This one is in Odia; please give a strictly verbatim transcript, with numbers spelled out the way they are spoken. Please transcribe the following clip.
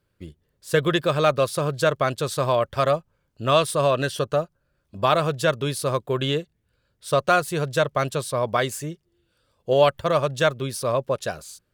ସେଗୁଡ଼ିକ ହେଲା ଦଶ ହଜାର ପାଞ୍ଚ ଶହ ଅଠର, ନଅ ଶହ ଅନେଶ୍ୱତ, ବାର ହଜାର ଦୁଇ ଶହ କୋଡ଼ିଏ, ସତାଅଶି ହଜାର ପାଞ୍ଚ ଶହ ବାଇଶି ଓ ଅଠର ହଜାର ଦୁଇ ଶହ ପଚାଶ ।